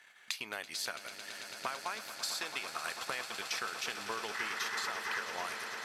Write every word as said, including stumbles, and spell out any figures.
nineteen ninety-seven. My wife, Cindy, and I planted a church in Myrtle Beach, South Carolina.